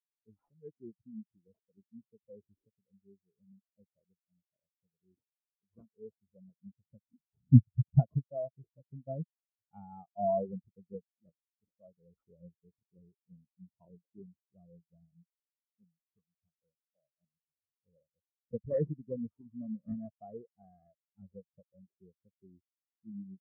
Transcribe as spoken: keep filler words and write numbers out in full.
is directly attuned to this, but his use of faith is such an individual image outside of N F L activities. Example is when like interception, practice office second base, uh, or when people just like destroy their A C Ls basically in, in college games rather than in training camp or or whatever. So players who begin the season on the N F I uh, as a top into a fifty-three